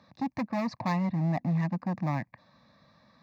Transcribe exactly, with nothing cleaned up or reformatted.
Keep the girls quiet and let me have a good lark."